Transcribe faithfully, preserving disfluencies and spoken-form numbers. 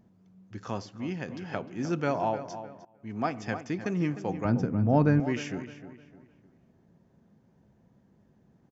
Because we had to help Isabel out, we might have taken him for granted more than we should.